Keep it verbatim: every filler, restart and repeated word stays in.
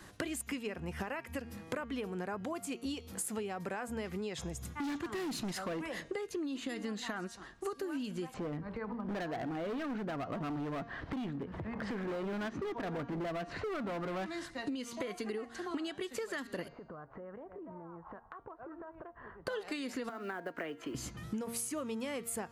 прескверный характер, проблемы на работе и своеобразная внешность. Я пытаюсь, мисс Хольт. Дайте мне еще один шанс. Вот увидите. Дорогая моя, я уже давала вам его трижды. К сожалению, у нас нет работы для вас. Всего доброго. Мисс Петтигрю, мне прийти завтра? Ситуация вряд ли изменится. А послезавтра? Только если вам надо пройтись. Но все меняется